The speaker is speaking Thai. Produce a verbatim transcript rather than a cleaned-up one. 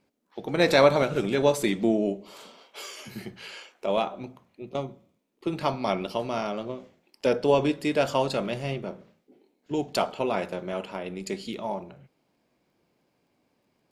ผมก็ไม่แน่ใจว่าทำไมเขาถึงเรียกว่าสีบูแต่ว่ามันมันก็เพิ่งทำหมันเขามาแล้วก็แต่ตัวบริติชอะเขาจะไม่ให้แบบรูปจับเท่าไหร่แต่แมวไทยนี่จะขี้อ้อน